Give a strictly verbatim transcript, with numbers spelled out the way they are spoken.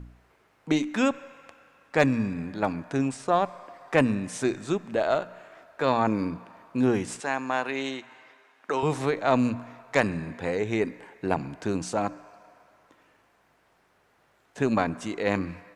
bị cướp, cần lòng thương xót, cần sự giúp đỡ. Còn người Sa-ma-ri đối với ông cần thể hiện lòng thương xót. Thương bạn chị em,